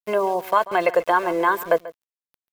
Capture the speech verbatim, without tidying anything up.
انه فاطمة اللي قدام الناس بت